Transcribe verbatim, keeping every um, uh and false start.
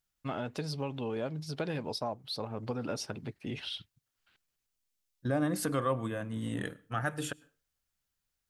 لا التنس برضو يعني بالنسبة لي هيبقى صعب بصراحة، البادل أسهل بكتير. لا انا نفسي اجربه يعني، ما حدش